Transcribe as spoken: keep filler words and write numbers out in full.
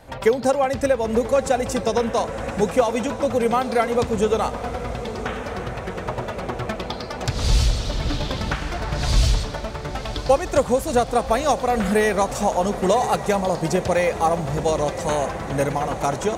केउठारु आनिथिले बंधुक चलिछि तदंत मुख्य अभियुक्त को रिमांड रे आनिबाकु योजना। पवित्र घोष यात्रा अपराह्न रथ अनुकूल आज्ञामाल विजय पर आरंभ रथ निर्माण कार्य।